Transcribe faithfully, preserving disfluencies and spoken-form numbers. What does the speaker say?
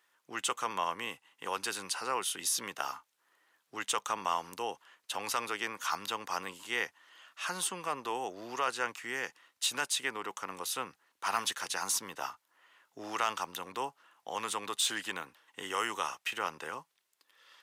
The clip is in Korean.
울적한 마음이 언제든 찾아올 수 있습니다. 울적한 마음도 정상적인 감정 반응이기에 한순간도 우울하지 않기 위해 지나치게 노력하는 것은 바람직하지 않습니다. 우울한 감정도 어느 정도 즐기는 여유가 필요한데요.